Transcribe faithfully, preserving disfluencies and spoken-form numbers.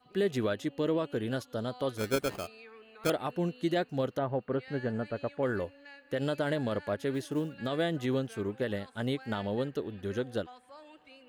आपल्या जिवाची पर्वा करिनासतना तो जगत आसा, तर आपूण कित्याक मरतां हो प्रस्न जेन्ना ताका पडलो, तेन्ना ताणें मरपाचें विसरून नव्यान जीवन सुरू केलें आनी एक नामवंत उद्योजक जालो.